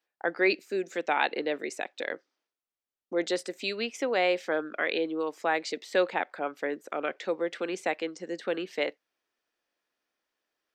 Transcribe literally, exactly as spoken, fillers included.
are great food for thought in every sector. We're just a few weeks away from our annual flagship SOCAP conference on October twenty-second to the twenty-fifth.